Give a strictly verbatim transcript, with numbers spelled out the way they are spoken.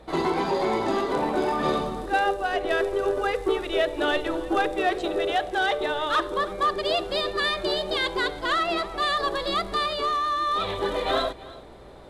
Говорят, любовь не вредна, любовь очень вредная. Ах, посмотрите на меня, какая стала бледная.